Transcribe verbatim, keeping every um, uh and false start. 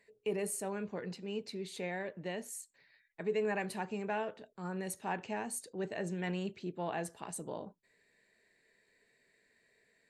It is so important to me to share this, everything that I'm talking about on this podcast, with as many people as possible.